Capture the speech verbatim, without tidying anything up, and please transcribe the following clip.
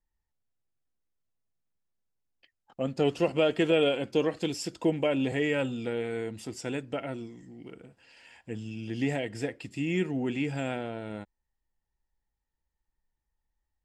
انت بتروح بقى كده، انت رحت للسيت كوم بقى، اللي هي المسلسلات بقى ال- اللي ليها اجزاء كتير وليها.